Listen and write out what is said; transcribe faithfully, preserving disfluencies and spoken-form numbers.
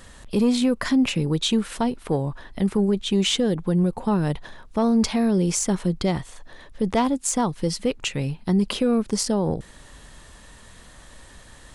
It is your country which you fight for, and for which you should, when required, voluntarily suffer death, for that itself is victory and the cure of the soul.